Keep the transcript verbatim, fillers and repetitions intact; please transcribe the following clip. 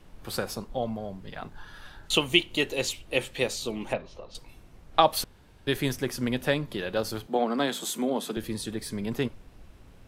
processen om och om igen. Så vilket F P S som helst alltså? Absolut. Det finns liksom inget tänk i det. Alltså, banorna är så små så det finns ju liksom ingenting